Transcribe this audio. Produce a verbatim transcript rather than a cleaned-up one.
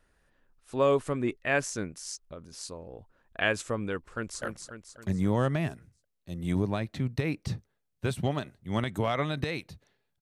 flow from the essence of the soul, as from their principles. And you're a man, and you would like to date this woman. You want to go out on a date.